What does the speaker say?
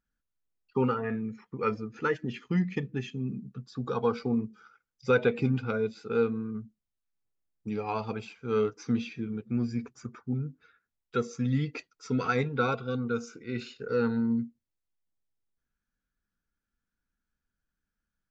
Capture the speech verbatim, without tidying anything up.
schon einen, also vielleicht nicht frühkindlichen Bezug, aber schon seit der Kindheit, ähm, ja, habe ich äh, ziemlich viel mit Musik zu tun. Das liegt zum einen daran, dass ich ähm,